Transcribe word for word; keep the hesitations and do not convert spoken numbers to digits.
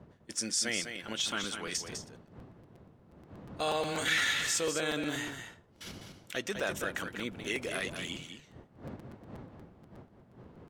It's insane, it's insane how much time is wasted. Um, so then, I did that I did for that a company, for a company Big I D.